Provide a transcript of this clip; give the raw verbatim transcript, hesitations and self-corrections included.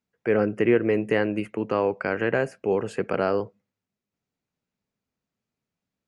pero anteriormente han disputado carreras por separado.